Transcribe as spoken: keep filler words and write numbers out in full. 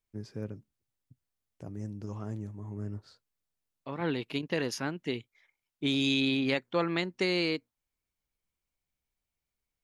Debe ser también dos años más o menos. Órale, qué interesante. Y actualmente